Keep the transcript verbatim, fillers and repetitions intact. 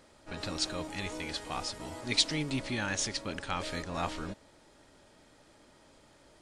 telescope, anything is possible. The extreme D P I six button config allow for